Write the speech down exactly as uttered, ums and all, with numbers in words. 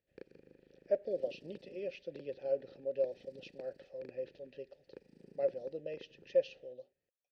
Apple was niet de eerste die het huidige model van de smartphone heeft ontwikkeld, maar wel de meest succesvolle.